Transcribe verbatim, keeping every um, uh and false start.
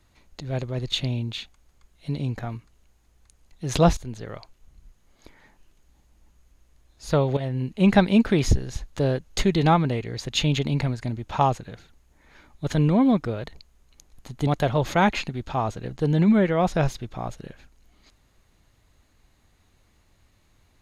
divided by the change in income is less than zero. So when income increases, the two denominators, the change in income is going to be positive. With a normal good, if you want that whole fraction to be positive, then the numerator also has to be positive.